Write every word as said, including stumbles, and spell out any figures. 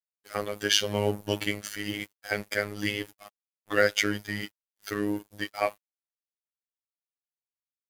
an additional booking fee and can leave a gratuity through the app.